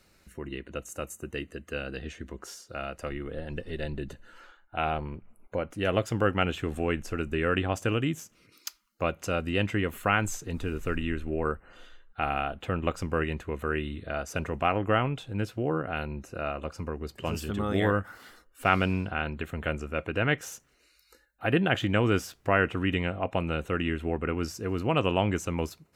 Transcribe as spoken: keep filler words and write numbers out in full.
forty-eight, but that's that's the date that uh, the history books uh, tell you it, it ended. Um, but yeah, Luxembourg managed to avoid sort of the early hostilities, but uh, the entry of France into the Thirty Years' War uh, turned Luxembourg into a very uh, central battleground in this war, and uh, Luxembourg was plunged into war, famine, and different kinds of epidemics. I didn't actually know this prior to reading up on the Thirty Years' War, but it was it was one of the longest and most